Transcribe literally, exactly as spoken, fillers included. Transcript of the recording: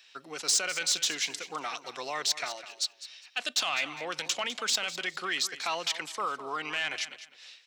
with a set of institutions that were not liberal arts colleges. At the time, more than twenty percent of the degrees the college conferred were in management.